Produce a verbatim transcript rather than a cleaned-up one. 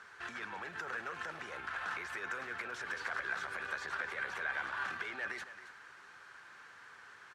Y el momento Renault también. Este otoño que no se te escapen las ofertas especiales de la gama. Ven a des...